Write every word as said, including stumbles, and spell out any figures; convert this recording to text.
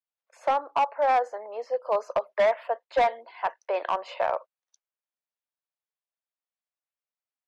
Some operas and musicals of Barefoot Gen have been on show.